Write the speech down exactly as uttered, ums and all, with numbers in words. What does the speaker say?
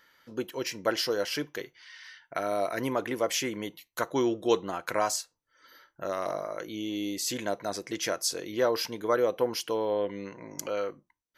быть очень большой ошибкой. Они могли вообще иметь какой угодно окрас и сильно от нас отличаться. Я уж не говорю о том, что